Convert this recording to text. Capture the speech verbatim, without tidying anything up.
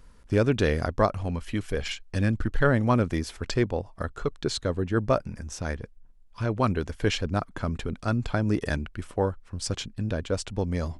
The other day I brought home a few fish, and in preparing one of these for table, our cook discovered your button inside it. I wonder the fish had not come to an untimely end before from such an indigestible meal.